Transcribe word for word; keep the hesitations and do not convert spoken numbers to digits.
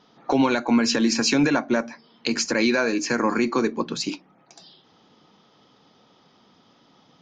Como la comercialización de la plata, extraída del Cerro Rico de Potosí.